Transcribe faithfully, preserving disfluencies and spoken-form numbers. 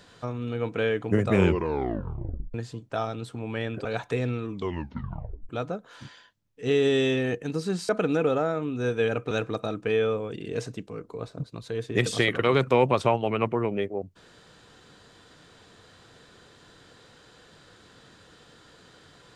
Me compré computador. Necesitaba en su momento. La gasté en plata. Eh, entonces, aprender, ¿verdad? De deber perder plata al pedo y ese tipo de cosas. No sé si Y te pasó sí, lo creo que mismo. todos pasamos más o menos por lo mismo.